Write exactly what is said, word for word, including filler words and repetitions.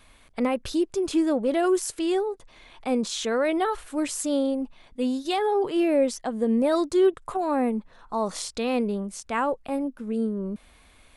And I peeped into the widow's field, and sure enough were seen the yellow ears of the mildewed corn, all standing stout and green.